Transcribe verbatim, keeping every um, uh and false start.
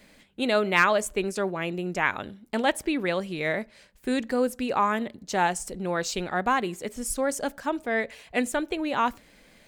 you know, now as things are winding down. And let's be real here. Food goes beyond just nourishing our bodies. It's a source of comfort and something we often